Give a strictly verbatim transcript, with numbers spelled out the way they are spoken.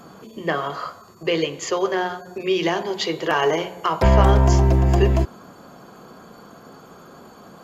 Nach Bellinzona, Milano Centrale, Abfahrt fünf.